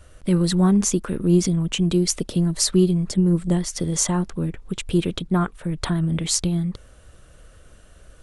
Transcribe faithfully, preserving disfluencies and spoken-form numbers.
There was one secret reason which induced the King of Sweden to move thus to the southward, which Peter did not for a time understand.